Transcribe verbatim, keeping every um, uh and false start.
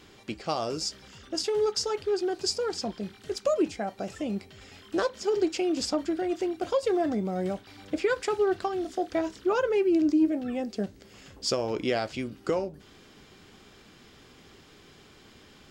Because this room looks like it was meant to store something. It's booby-trapped, I think. Not to totally change the subject or anything, but how's your memory, Mario? If you have trouble recalling the full path, you ought to maybe leave and re-enter. So, yeah, if you go...